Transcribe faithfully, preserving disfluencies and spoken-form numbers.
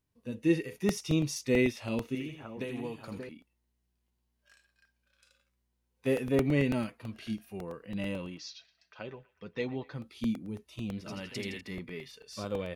that this if this team stays healthy, healthy they will healthy. compete. They they may not compete for an A L East title, but they will compete with teams on a day-to-day basis. By the way,